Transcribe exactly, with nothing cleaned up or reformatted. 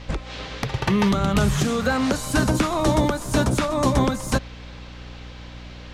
منم شدم مثل تو مثل تو مثل